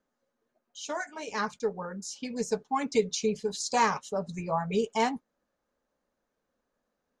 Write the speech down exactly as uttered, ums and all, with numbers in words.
Shortly afterwards, he was appointed Chief of Staff of the Army and